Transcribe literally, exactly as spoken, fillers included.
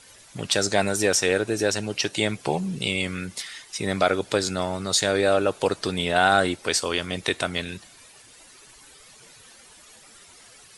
muchas ganas de hacer desde hace mucho tiempo. Em, sin embargo, pues no, no se había dado la oportunidad y pues obviamente también